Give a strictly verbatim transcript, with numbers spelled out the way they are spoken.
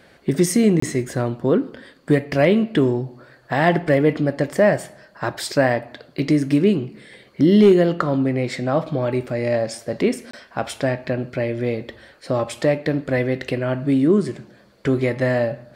If you see in this example, we are trying to add private methods as abstract. It is giving illegal combination of modifiers, that is abstract and private. So abstract and private cannot be used together.